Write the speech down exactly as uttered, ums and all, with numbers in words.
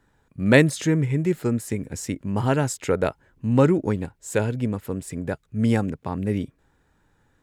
Mainstream Hindi ꯐꯤꯜꯝꯁꯤꯡ ꯑꯁꯤ ꯃꯍꯥꯔꯥꯁꯇ꯭ꯔꯗ ꯃꯔꯨꯑꯣꯏꯅ ꯁꯍꯔꯒꯤ ꯃꯐꯝꯁꯤꯡꯗ ꯃꯤꯌꯥꯝꯅ ꯄꯥꯝꯅꯔꯤ꯫